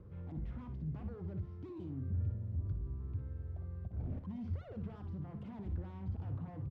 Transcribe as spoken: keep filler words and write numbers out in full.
and traps bubbles of steam. These solid drops of volcanic glass are called